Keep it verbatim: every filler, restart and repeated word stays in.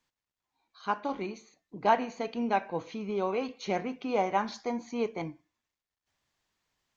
Jatorriz, gariz egindako fideoei txerrikia eransten zieten.